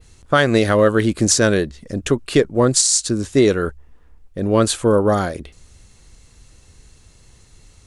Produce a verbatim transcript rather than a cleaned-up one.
Finally, however, he consented, and took Kit once to the theater and once for a ride.